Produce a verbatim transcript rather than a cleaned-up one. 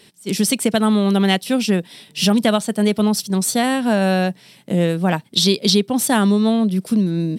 je sais que c'est pas dans mon dans ma nature. Je j'ai envie d'avoir cette indépendance financière. Euh, euh, voilà. J'ai j'ai pensé à un moment du coup de me,